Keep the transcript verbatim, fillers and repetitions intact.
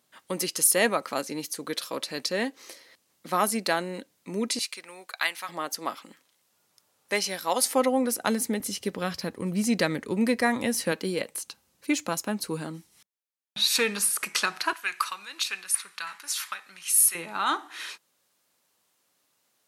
und sich das selber quasi nicht zugetraut hätte, war sie dann mutig genug, einfach mal zu machen. Welche Herausforderung das alles mit sich gebracht hat und wie sie damit umgegangen ist, hört ihr jetzt. Viel Spaß beim Zuhören. Schön, dass es geklappt hat. Willkommen. Schön, dass du da bist. Freut mich sehr.